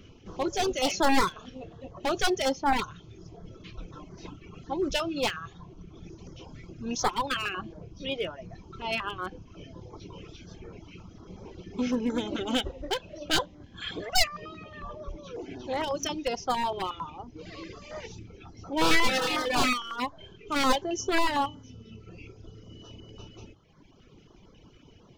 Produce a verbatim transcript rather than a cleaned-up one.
好憎這須啊！好憎這須啊！好唔中意啊！唔爽啊 ！video 嚟嘅，係啊！你好憎隻梳啊！哇！下隻梳啊！